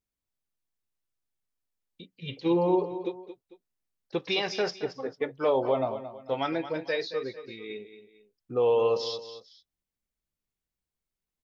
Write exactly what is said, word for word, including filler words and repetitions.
Y, y tú, tú, tú piensas que, por ejemplo, bueno, tomando en cuenta eso de que los